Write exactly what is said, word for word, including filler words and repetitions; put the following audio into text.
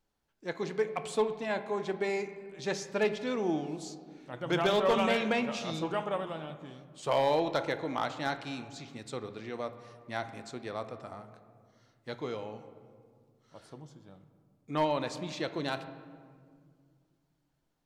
Jako, že by absolutně jako, že by, že stretch the rules by bylo to nejmenší. A jsou tam pravidla nějaký? Jsou, tak jako máš nějaký, musíš něco dodržovat, nějak něco dělat a tak. Jako jo. A co musíš dělat? No, nesmíš jako nějak...